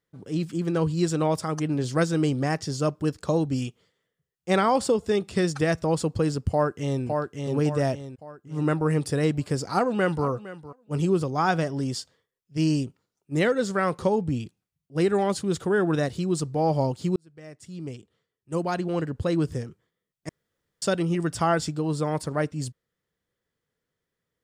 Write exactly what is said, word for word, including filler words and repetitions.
even though he is an all-time great and his resume matches up with Kobe. And I also think his death also plays a part in, part in the way part that in, part in, remember him today, because I remember, I remember when he was alive, at least, the narratives around Kobe later on to his career were that he was a ball hog. He was a bad teammate. Nobody wanted to play with him. And all of a sudden he retires. He goes on to write these